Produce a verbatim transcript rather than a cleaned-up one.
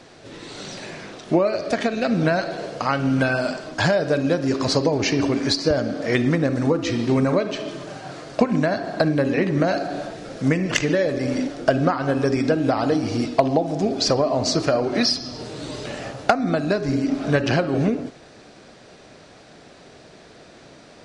وتكلمنا عن هذا الذي قصده شيخ الإسلام علمنا من وجه دون وجه. قلنا أن العلم من خلال المعنى الذي دل عليه اللفظ سواء صفة أو اسم. أما الذي نجهله